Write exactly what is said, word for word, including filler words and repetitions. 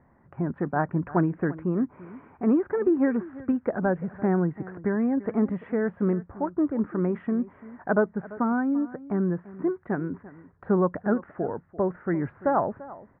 cancer back in twenty thirteen, and he's going to be here to speak about his family's experience and to share some important information about the signs and the symptoms to look out for, both for yourself